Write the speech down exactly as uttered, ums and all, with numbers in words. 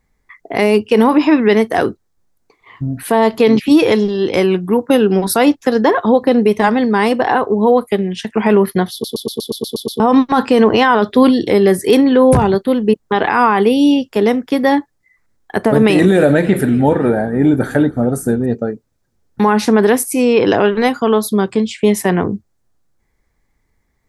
آه، كان هو بيحب البنات قوي. مم. فكان في ال- الجروب المسيطر ده، هو كان بيتعامل معاه بقى، وهو كان شكله حلو في نفسه. هم كانوا ايه، على طول لازقين له، على طول بيتمرقعوا عليه كلام كده. آه، وانت ايه تمام. اللي رماكي في المر؟ يعني ايه اللي دخلك مدرسه زي دي طيب؟ ما عشان مدرستي الأولانية خلاص ما كانش فيها ثانوي.